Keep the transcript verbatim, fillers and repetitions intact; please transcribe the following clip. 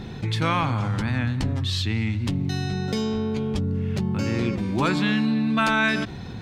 torrent sea, but it wasn't my